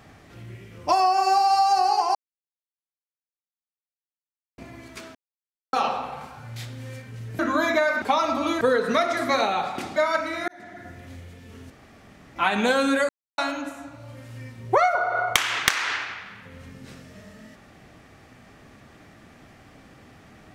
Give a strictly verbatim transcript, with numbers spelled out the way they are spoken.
어! Rig out convolute for as much of a got here. I know that it runs. Woo!